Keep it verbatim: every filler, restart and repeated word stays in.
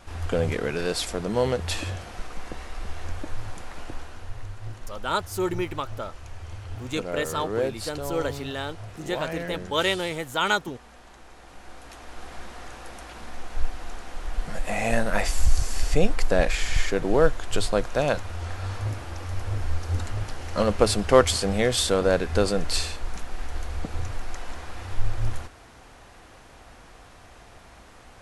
Gonna get rid of this for the moment. सदांच चड मीठ मागता. तुजे प्रेस हांव पयलींच्यान चड आशिल्ल्यान तुजे खातीर तें बरें न्हय हें जाणा तूं. And I think that should work just like that. I'm gonna put some torches in here so that it doesn't